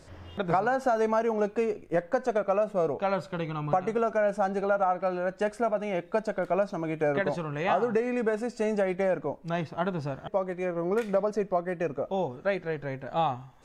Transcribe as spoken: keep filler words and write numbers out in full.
Colours அதே மாதிரி உங்களுக்கு எக்கச்சக்க கலர்ஸ் வரும். கலர்ஸ் கிடைக்கும் நமக்கு. பர்టిక్యులர் கலர்ஸ் அஞ்சு கலர் ஆறு கலர் செக்ஸ்ல பாத்தீங்க எக்கச்சக்க கலர்ஸ் நம்ம கிட்ட இருக்கு. கிடைச்சிரும் இல்லையா? அது டெய்லி பேசிஸ் சேஞ்ச் ஆயிட்டே இருக்கும். நைஸ். அடுத்து சார் பாக்கெட் இருக்கு உங்களுக்கு டபுள் சைடு பாக்கெட் இருக்கு. ஓ ரைட் ரைட் ரைட். ஆ